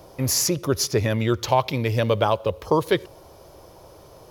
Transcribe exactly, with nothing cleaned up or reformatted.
in secrets to him. You're talking to him about the perfect